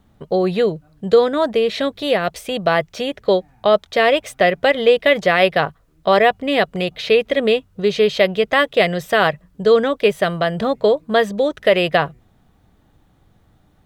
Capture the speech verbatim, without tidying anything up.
MOU दोनों देशों की आपसी बातचीत को औपचारिक स्तर पर लेकर जाएगा और अपने अपने क्षेत्र में विशेषज्ञता के अनुसार दोनों के संबंधों को मजबूत करेगा।